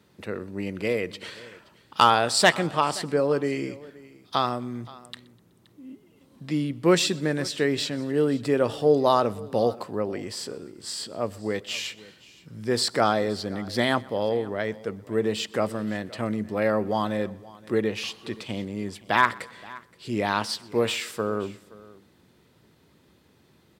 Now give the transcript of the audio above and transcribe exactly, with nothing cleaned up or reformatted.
to re-engage. Uh, second possibility, um, the Bush administration really did a whole lot of bulk releases, of which this guy is an example, right? The British government, Tony Blair wanted British detainees back. He asked Bush for